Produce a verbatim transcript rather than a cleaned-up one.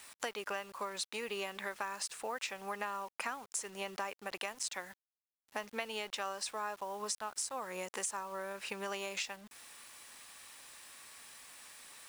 Lady Glencore's beauty and her vast fortune were now counts in the indictment against her, and many a jealous rival was not sorry at this hour of humiliation.